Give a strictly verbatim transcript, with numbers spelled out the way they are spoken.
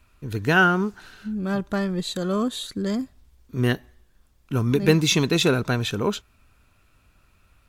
וגם... מ-אלפיים ושלוש ל... לא, בין תשעים ותשע ל-אלפיים ושלוש.